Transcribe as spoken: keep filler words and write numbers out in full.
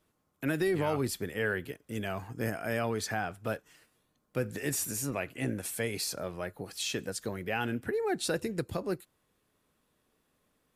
And they've yeah. always been arrogant, you know, they, they always have, but, but it's, this is like in the face of like what shit that's going down. And pretty much, I think the public